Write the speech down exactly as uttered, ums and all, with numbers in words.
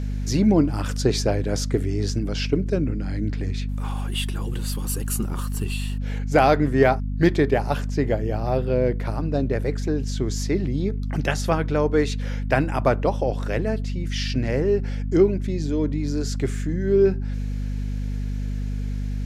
siebenundachtzig sei das gewesen. Was stimmt denn nun eigentlich? Oh, ich glaube, das war sechsundachtzig. Sagen wir, Mitte der achtziger Jahre kam dann der Wechsel zu Silly. Und das war, glaube ich, dann aber doch auch relativ schnell irgendwie so dieses Gefühl,